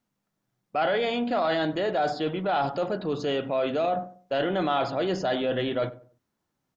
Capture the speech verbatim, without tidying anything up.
برای اینکه آینده دستیابی به اهداف توسعه پایدار درون مرزهای سیاره‌ای را